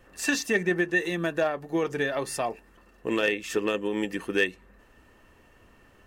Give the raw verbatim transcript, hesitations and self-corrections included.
چ شتێک دەبێت ئێمەدا بگۆڕدرێ ئەو ساڵ؟ وڵی ئیشەڵڵا بە ئومیدی خودای